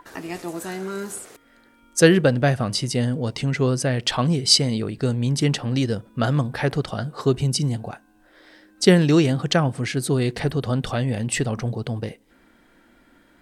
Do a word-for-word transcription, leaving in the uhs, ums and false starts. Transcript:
ありがとうございます。在日本的拜访期间，我听说在长野县有一个民间成立的满蒙开拓团和平纪念馆。见刘岩和丈夫是作为开拓团团员去到中国东北，